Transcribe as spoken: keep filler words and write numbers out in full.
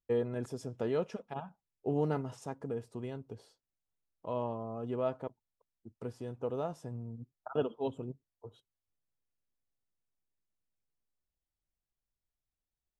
En el sesenta y ocho acá hubo una masacre de estudiantes ah, llevada a cabo por el presidente Ordaz en de los Juegos Olímpicos.